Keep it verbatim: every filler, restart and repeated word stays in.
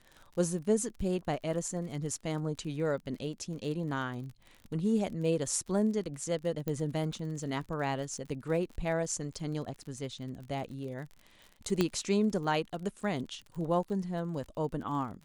was the visit paid by Edison and his family to Europe in eighteen eighty-nine, when he had made a splendid exhibit of his inventions and apparatus at the great Paris Centennial Exposition of that year, to the extreme delight of the French, who welcomed him with open arms.